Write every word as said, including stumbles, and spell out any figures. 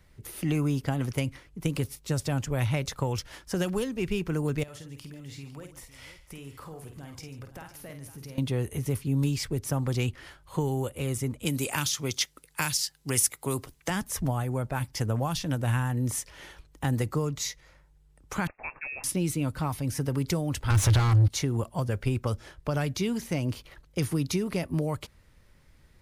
flu-y kind of a thing. You think it's just down to a hedge coat. So there will be people who will be out in the community with the COVID nineteen, but that then is the danger, is if you meet with somebody who is in, in the at-risk, at-risk group. That's why we're back to the washing of the hands and the good practice, sneezing or coughing, so that we don't pass it on to other people. But I do think if we do get more